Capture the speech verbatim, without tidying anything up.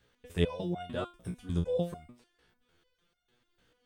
if they all lined up and threw the ball from